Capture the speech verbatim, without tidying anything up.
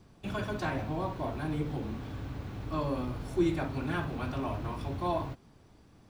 ไม่ค่อยเข้าใจเพราะว่าก่อนหน้านี้ผมเอ่อคุยกับหัวหน้าผมมาตลอดเนาะเขาก็